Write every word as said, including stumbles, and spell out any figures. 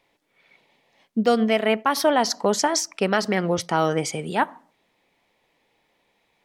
donde repaso las cosas que más me han gustado de ese día.